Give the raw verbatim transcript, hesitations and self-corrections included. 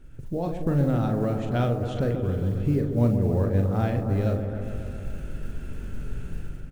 Washburn and I rushed out of the stateroom, he at one door and I at the other.